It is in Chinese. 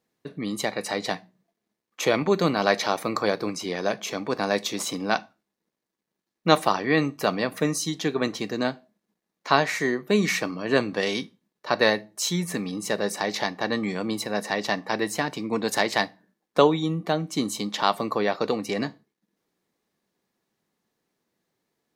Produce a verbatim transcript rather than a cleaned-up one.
名下的财产全部都拿来查封扣押冻结了，全部拿来执行了。那法院怎么样分析这个问题的呢？他是为什么认为他的妻子名下的财产，他的女儿名下的财产，他的家庭共同财产都应当进行查封扣押和冻结呢？